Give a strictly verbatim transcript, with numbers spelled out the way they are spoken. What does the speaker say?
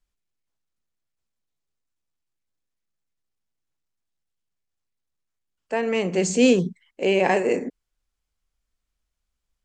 Totalmente, sí. Eh,